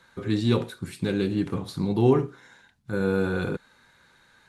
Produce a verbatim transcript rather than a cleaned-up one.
plaisir parce qu'au final la vie est pas forcément drôle. Euh,